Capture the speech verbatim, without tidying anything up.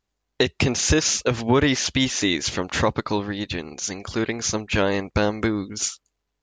It consists of woody species from tropical regions, including some giant bamboos.